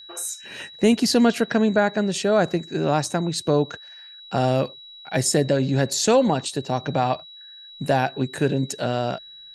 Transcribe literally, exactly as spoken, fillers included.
Thank you so much for coming back on the show. I think the last time we spoke, uh, I said that you had so much to talk about that we couldn't uh,